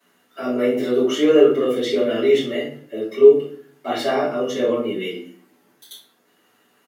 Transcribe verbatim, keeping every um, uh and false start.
Amb la introducció del professionalisme, el club passà a un segon nivell.